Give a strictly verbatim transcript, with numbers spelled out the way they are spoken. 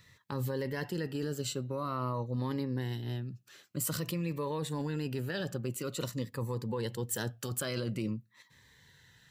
אבל הגעתי לגיל הזה שבו ההורמונים משחקים לי בראש ואומרים לי, גברת, הביציות שלך נרכבות, בואי, את רוצה, את רוצה ילדים.